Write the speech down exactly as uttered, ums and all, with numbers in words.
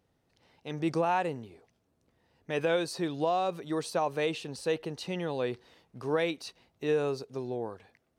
and be glad in you. May those who love your salvation say continually, great is the Lord.